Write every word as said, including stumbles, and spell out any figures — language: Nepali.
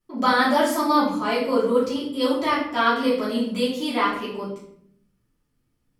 बाँदरसँग भएको रोटी एउटा कागले पनि देखिराखेको